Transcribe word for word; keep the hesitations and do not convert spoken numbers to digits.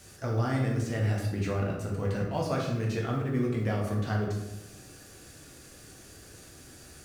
A line in the sand has to be drawn at some point in time. Also, I should mention, I'm going to be looking down from time to